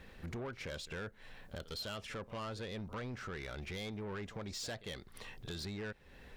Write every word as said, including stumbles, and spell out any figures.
Dorchester at the South Shore Plaza in Braintree on January twenty-second. Desir